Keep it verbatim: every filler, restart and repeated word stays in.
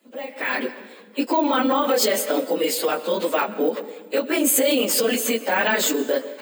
Precário. E como a nova gestão começou a todo vapor, eu pensei em solicitar ajuda.